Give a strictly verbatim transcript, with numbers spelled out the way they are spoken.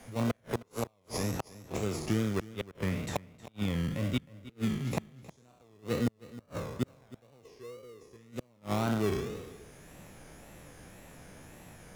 one of my first loves was doing with everything. And even the whole show thing going on with